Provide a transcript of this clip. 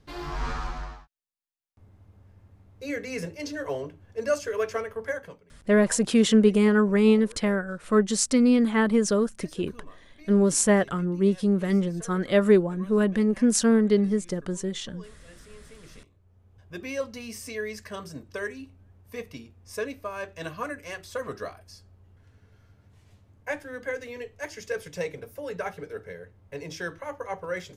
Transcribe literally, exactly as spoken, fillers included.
E R D is an engineer-owned industrial electronic repair company. Their execution began a reign of terror, for Justinian had his oath to keep, and was set on wreaking vengeance on everyone who had been concerned in his deposition. The B L D series comes in thirty, fifty, seventy-five, and one hundred amp servo drives. After we repair the unit, extra steps are taken to fully document the repair and ensure proper operation.